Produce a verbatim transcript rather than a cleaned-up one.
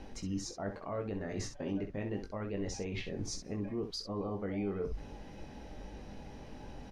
These are organized by independent organizations and groups all over Europe.